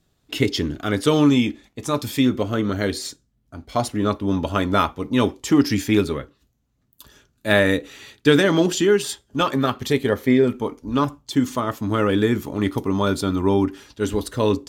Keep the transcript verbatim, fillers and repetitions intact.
kitchen, and it's only, it's not the field behind my house, and possibly not the one behind that, but, you know, two or three fields away. Uh, they're there most years, not in that particular field, but not too far from where I live, only a couple of miles down the road. There's what's called